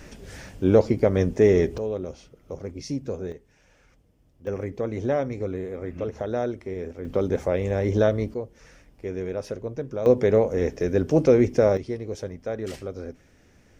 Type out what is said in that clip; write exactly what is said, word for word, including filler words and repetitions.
Lógicamente, todos los, los requisitos de, del ritual islámico, el ritual halal, que es el ritual de faena islámico, que deberá ser contemplado, pero este, del punto de vista higiénico-sanitario, las plantas